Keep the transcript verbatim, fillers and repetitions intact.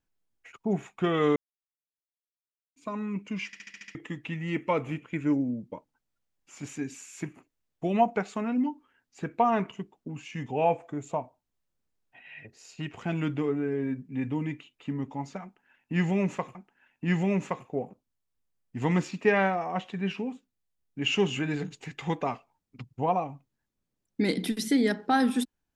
Je trouve que ça me touche que- qu'il n'y ait pas de vie privée ou pas. C'est, c'est, c'est- pour moi, personnellement, c'est pas un truc aussi grave que ça. S'ils prennent le do- les, les données qui, qui me concernent, ils vont faire, ils vont faire quoi? Ils vont m'inciter à acheter des choses. Les choses, je vais les acheter trop tard. Donc, voilà. Mais tu sais, il n'y a pas juste